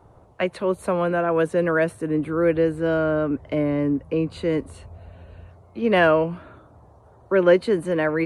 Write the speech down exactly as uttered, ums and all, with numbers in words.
I told someone that I was interested in Druidism and ancient, you know, religions and everything.